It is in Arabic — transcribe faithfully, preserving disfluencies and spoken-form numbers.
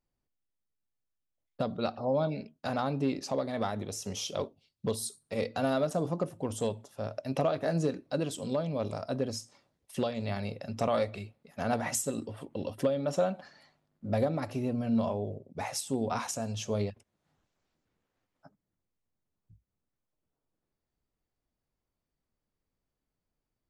طب لا، هو انا أنا عندي صحاب اجانب عادي بس مش قوي. بص إيه، انا مثلا بفكر في كورسات، فانت رايك انزل ادرس اونلاين ولا ادرس اوفلاين؟ يعني انت رايك ايه؟ يعني انا بحس الأوف- الاوفلاين مثلا بجمع كتير منه او بحسه احسن شويه.